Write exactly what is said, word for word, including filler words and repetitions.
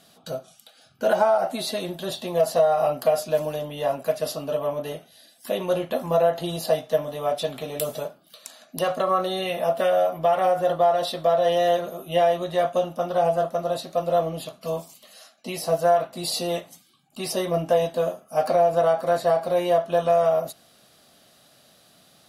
तर हा अतिशय इंटरेस्टिंग असा अंक असल्यामुळे मी या अंकाच्या संदर्भामध्ये काही मराठी साहित्यामध्ये वाचन केलेलं होतं. ज्याप्रमाणे आता बारा हजार बाराशे बारा याऐवजी आपण पंधरा हजार पंधराशे पंधरा म्हणू शकतो. तीस हजार तीसशे तीसही म्हणता येतं. अकरा हजार अकराशे अकराही आपल्याला